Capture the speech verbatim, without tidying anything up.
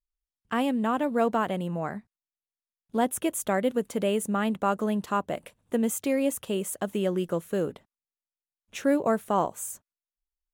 I am not a robot anymore. Let's get started with today's mind-boggling topic, the mysterious case of the illegal food. True or false?